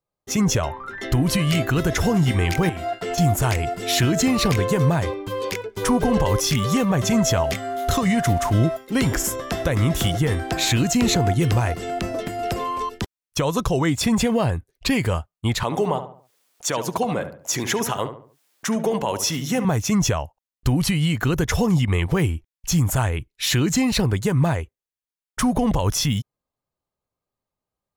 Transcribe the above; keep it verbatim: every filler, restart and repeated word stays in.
金角独具一格的创意美味，尽在舌尖上的燕麦。珠光宝气燕麦煎饺，特约主厨 Links 带您体验舌尖上的燕麦。饺子口味千千万，这个你尝过吗？饺子控们请收藏。珠光宝气燕麦煎饺，独具一格的创意美味，尽在舌尖上的燕麦。珠光宝气。